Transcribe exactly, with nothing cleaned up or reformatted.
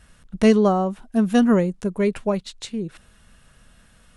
They love and venerate the Great White Chief.